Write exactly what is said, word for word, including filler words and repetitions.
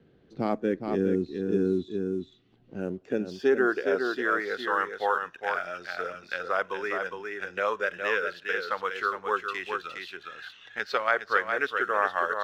topic, topic is is is um, considered, considered as serious, as serious or important, or important as, um, as, as I believe, as I believe and, and know that it know is, that it based is, on what your word, teaches, teaches us. And so I pray, so minister to our hearts.